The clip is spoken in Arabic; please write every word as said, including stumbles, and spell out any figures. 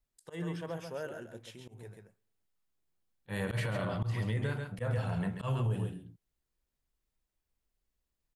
ستايله شبه شويه الباتشينو كده. آه، يا باشا محمود حميدة جابها من أول